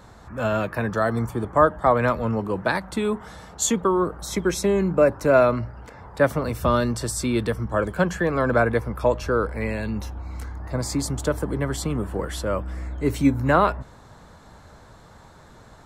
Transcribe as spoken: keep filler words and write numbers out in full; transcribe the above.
uh, kind of driving through the park. Probably not one we'll go back to super, super soon, but um, definitely fun to see a different part of the country and learn about a different culture and kind of see some stuff that we've never seen before. So if you've not